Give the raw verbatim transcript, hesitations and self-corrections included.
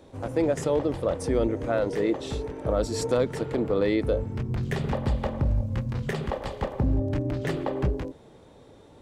I think I sold them for like two hundred pounds each, and I was just stoked. I couldn't believe it.